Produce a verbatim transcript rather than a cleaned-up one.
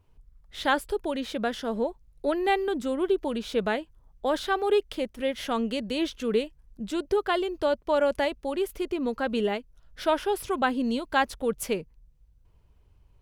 স্বাস্থ্য পরিষেবা সহ অন্যান্য জরুরি পরিষেবায় অসামরিক ক্ষেত্রের সঙ্গে দেশজুড়ে যুদ্ধকালীন তৎপরতায় পরিস্থিতি মোকাবিলায় সশস্ত্র বাহিনীও কাজ করছে।